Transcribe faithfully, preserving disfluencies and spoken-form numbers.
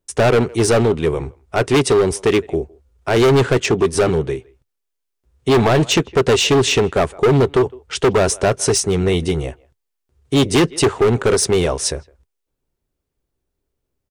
старым и занудливым», — ответил он старику. «А я не хочу быть занудой». И мальчик потащил щенка в комнату, чтобы остаться с ним наедине. И дед тихонько рассмеялся.